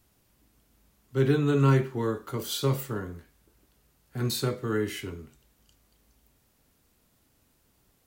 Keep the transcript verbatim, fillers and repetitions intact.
But in the night work of suffering and separation,